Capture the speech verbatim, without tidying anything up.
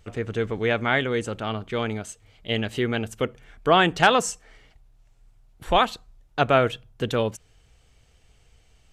people do, but we have Mary-Louise O'Donnell joining us in a few minutes. But Brian, tell us, what about the Dubs?